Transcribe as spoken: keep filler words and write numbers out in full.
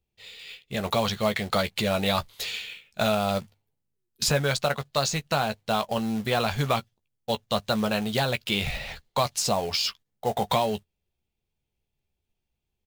hieno kausi kaiken kaikkiaan. Ja ää, se myös tarkoittaa sitä, että on vielä hyvä ottaa tämmöinen jälkikatsaus koko kautta